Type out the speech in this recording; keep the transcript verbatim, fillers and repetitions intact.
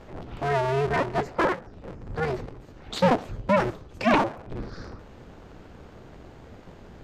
When we run this part, three, two, one, go!